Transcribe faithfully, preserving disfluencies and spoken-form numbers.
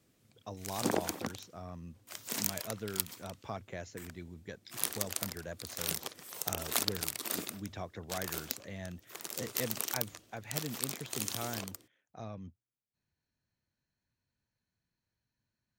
a lot of authors. Um, my other uh, podcast that we do, we've got twelve hundred episodes uh, where we talk to writers, and and I've I've had an interesting time. Um,